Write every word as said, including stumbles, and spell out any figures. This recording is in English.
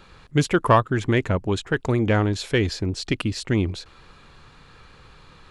Mister Crocker's makeup was trickling down his face in sticky streams.